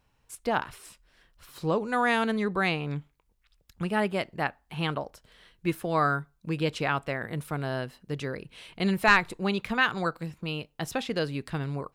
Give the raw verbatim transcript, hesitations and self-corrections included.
stuff floating around in your brain. We got to get that handled before we get you out there in front of the jury. And in fact, when you come out and work with me, especially those of you who come and work